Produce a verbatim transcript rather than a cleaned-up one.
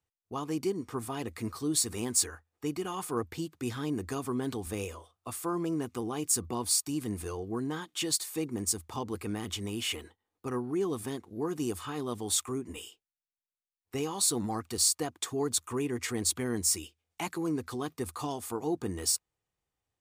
While they didn't provide a conclusive answer, they did offer a peek behind the governmental veil, affirming that the lights above Stephenville were not just figments of public imagination, but a real event worthy of high-level scrutiny. They also marked a step towards greater transparency, echoing the collective call for openness